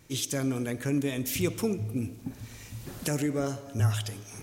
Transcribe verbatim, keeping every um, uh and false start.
ich dann, und dann können wir in vier Punkten darüber nachdenken.